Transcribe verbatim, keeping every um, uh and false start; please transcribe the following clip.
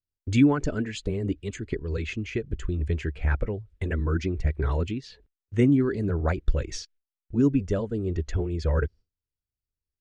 Do you want to understand the intricate relationship between venture capital and emerging technologies? Then you're in the right place. We'll be delving into Tony's article.